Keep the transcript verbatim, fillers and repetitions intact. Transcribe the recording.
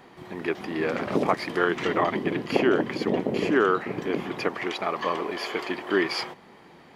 and get the uh, epoxy barrier coat on and get it cured, because it won't cure if the temperature is not above at least fifty degrees.